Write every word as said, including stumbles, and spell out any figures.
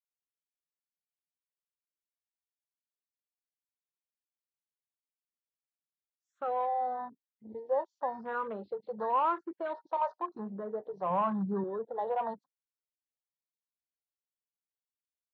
São dezesseis, realmente. Entre doze e tem uns que são mais curtinhos, dez episódios, de oito, mas geralmente